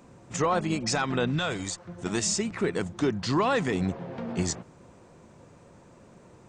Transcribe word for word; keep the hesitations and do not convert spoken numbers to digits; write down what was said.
Driving examiner knows that the secret of good driving is